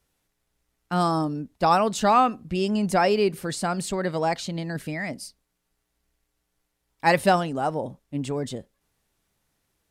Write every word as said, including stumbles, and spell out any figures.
um, Donald Trump being indicted for some sort of election interference at a felony level in Georgia.